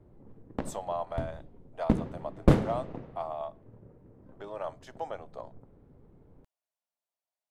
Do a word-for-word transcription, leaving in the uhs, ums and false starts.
co máme dát za téma tentokrát a bylo nám připomenuto,